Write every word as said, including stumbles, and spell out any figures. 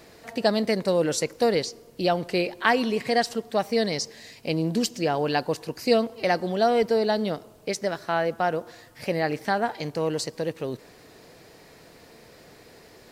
prácticamente en todos los sectores y aunque hay ligeras fluctuaciones en industria o en la construcción, el acumulado de todo el año es de bajada de paro generalizada en todos los sectores productivos.